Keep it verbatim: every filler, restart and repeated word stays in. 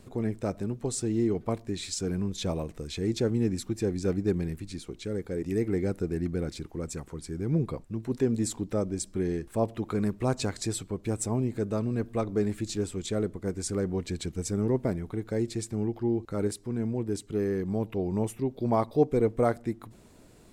conectate. Nu poți să iei o parte și să renunți cealaltă. Și aici vine discuția vis-a-vis de beneficii sociale, care e direct legată de libera circulație a forței de muncă. Nu putem discuta despre faptul că ne place accesul pe piața unică, dar nu ne plac beneficiile sociale pe care trebuie să le aibă orice cetățean european. Eu cred că aici este un lucru care spune mult despre moto-ul nostru, cum acoperă practic